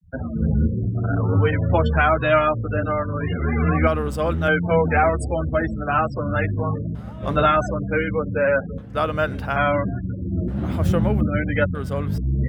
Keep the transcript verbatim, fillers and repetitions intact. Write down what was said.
Uh, we pushed hard there after dinner and we, we, we got a result. Now poor Garrett spun twice in the last one, nice one on the last one too, but uh, a lot of mental tower. I'm sure moving around to get the results.